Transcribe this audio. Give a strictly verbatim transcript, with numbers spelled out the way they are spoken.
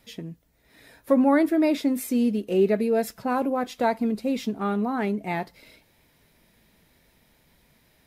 For more information, see the A W S CloudWatch documentation online at